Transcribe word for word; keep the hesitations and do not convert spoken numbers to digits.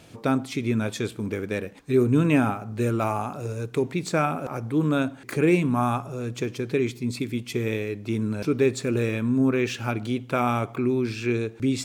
Important și din acest punct de vedere. Reuniunea de la Toplița adună crema cercetării științifice din județele Mureș, Harghita, Cluj, Bistria,